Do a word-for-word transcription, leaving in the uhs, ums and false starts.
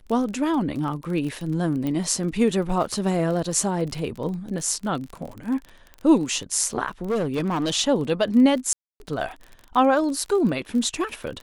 While drowning our grief and loneliness in pewter pots of ale at a side table in a snug corner, who should slap William on the shoulder but Ned Sattler, our old schoolmate from Stratford?